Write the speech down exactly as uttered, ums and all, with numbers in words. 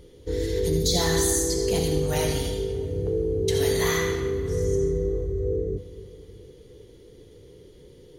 and just getting ready to relax.